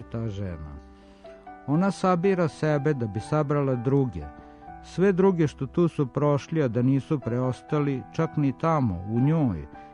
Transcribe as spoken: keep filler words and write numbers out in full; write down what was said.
ta žena. Ona sabira sebe da bi sabrala druge. Sve druge što tu su prošli, a da nisu preostali, čak ni tamo, u njoj,